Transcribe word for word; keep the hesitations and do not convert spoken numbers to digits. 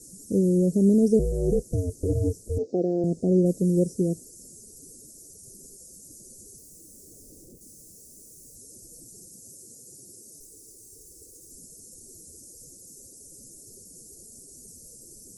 eh, o sea, menos de una hora para, para ir a tu universidad.